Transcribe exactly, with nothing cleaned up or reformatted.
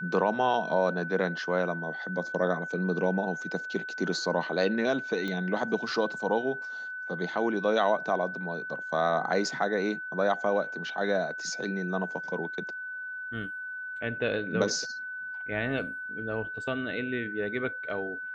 دراما اه نادرا شويه لما بحب اتفرج على فيلم دراما او في تفكير كتير الصراحه، لان هي الف... يعني الواحد بيخش وقت فراغه فبيحاول يضيع وقت على قد ما يقدر، فعايز حاجه ايه اضيع فيها وقت، مش حاجه تسحلني ان انا افكر وكده. امم انت لو بس يعني لو اختصرنا ايه اللي بيعجبك او